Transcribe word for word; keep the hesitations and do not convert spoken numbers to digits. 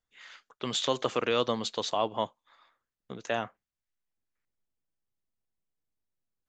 كنت مستلطف الرياضة، مستصعبها بتاع.